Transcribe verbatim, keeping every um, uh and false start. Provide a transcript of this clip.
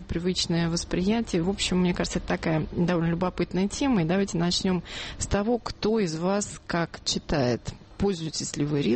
привычное восприятие. В общем, мне кажется, это такая довольно любопытная тема. И давайте начнем с того, кто из вас как читает. Пользуетесь ли вы